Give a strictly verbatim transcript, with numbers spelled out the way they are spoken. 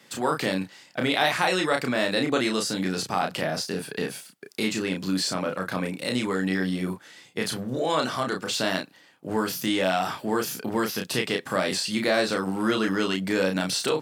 It's working. I mean, I highly recommend anybody listening to this podcast, if if Ageley and Blue Summit are coming anywhere near you, it's one hundred percent worth the uh, worth worth the ticket price. You guys are really, really good, and I'm stoked